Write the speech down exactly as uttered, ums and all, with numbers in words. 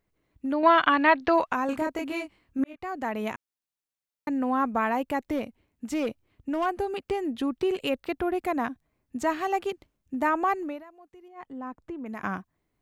ᱱᱚᱣᱟ ᱟᱱᱟᱴ ᱫᱚ ᱟᱞᱜᱟ ᱛᱮᱜᱮ ᱢᱮᱴᱟᱣ ᱫᱟᱲᱮᱭᱟᱜᱼᱟ ᱾ ᱱᱚᱣᱟ ᱵᱟᱰᱟᱭ ᱠᱟᱛᱮ ᱡᱮ ᱱᱚᱣᱟ ᱫᱚ ᱢᱤᱫᱴᱟᱝ ᱡᱩᱴᱤᱞ ᱮᱴᱠᱮᱴᱚᱬᱮ ᱠᱟᱱᱟ ᱡᱟᱦᱟᱸ ᱞᱟᱹᱜᱤᱫ ᱫᱟᱢᱟᱱ ᱢᱮᱨᱟᱢᱚᱛᱤ ᱨᱮᱭᱟᱜ ᱞᱟᱹᱠᱛᱤ ᱢᱮᱱᱟᱜᱼᱟ ᱾